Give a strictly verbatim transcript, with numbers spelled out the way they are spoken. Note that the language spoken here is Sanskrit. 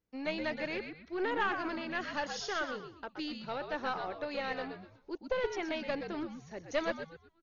नैनगरे पुनरागमनेन हर्षामि। अपि भवतः ऑटोयानम् उत्तरचेन्नै गन्तुं सज्जमस्ति?